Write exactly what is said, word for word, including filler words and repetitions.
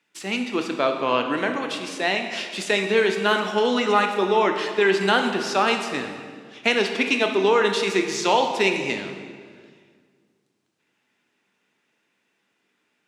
saying to us about God. Remember what she's saying? She's saying, there is none holy like the Lord. There is none besides him. Hannah's picking up the Lord and she's exalting him.